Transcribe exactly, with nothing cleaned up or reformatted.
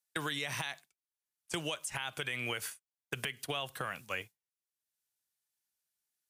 to react to what's happening with the Big twelve currently.